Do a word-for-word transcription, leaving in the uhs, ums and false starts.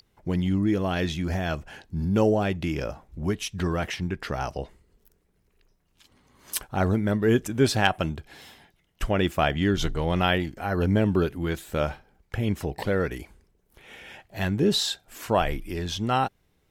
when you realize you have no idea which direction to travel. I remember it. This happened twenty-five years ago, and I, I remember it with uh, painful clarity. And this fright is not